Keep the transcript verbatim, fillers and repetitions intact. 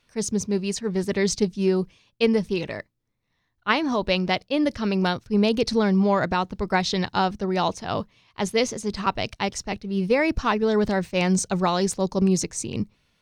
Christmas movies for visitors to view in the theater. I'm hoping that in the coming month, we may get to learn more about the progression of the Rialto, as this is a topic I expect to be very popular with our fans of Raleigh's local music scene.